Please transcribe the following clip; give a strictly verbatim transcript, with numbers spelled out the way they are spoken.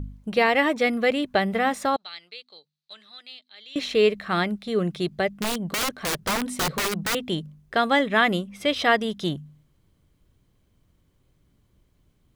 ग्यारह जनवरी पंद्रह सौ बानवे को उन्होंने अली शेर खान की उनकी पत्नी गुल खातून से हुई बेटी कंवल रानी से शादी की।